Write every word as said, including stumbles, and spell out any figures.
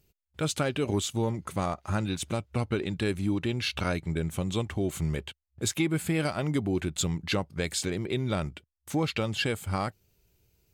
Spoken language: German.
Das teilte Russwurm qua Handelsblatt-Doppelinterview den Streikenden von Sonthofen mit. Es gebe faire Angebote zum Jobwechsel im Inland. Vorstandschef Haag